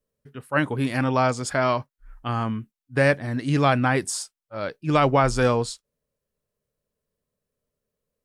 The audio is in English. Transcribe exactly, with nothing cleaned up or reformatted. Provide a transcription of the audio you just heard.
Viktor Frankl, he analyzes how um, that and Eli Knight's, uh, Eli Wiesel's